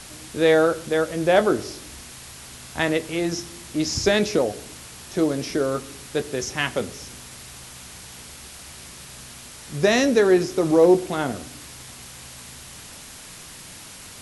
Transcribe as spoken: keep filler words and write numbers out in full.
their, their endeavors. And it is essential to ensure that this happens. Then there is the road planner.